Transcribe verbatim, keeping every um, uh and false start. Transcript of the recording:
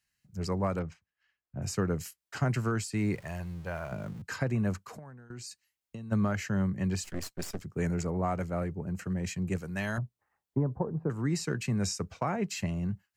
There's a lot of uh, sort of controversy and uh, cutting of corners in the mushroom industry specifically, and there's a lot of valuable information given there. The importance of researching the supply chain